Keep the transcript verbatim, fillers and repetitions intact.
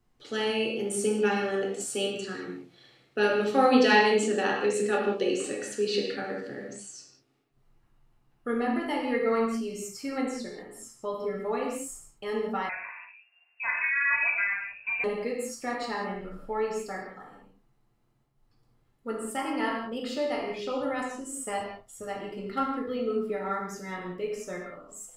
play and sing violin at the same time. But before we dive into that, there's a couple basics we should cover first. Remember that you're going to use two instruments, both your voice and the violin. And a good stretch out in before you start playing. When setting up, make sure that your shoulder rest is set so that you can comfortably move your arms around in big circles.